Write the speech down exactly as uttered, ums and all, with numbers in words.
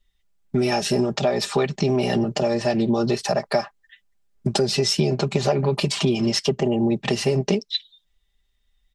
me hacen otra vez fuerte y me dan otra vez ánimos de estar acá. Entonces siento que es algo que tienes que tener muy presente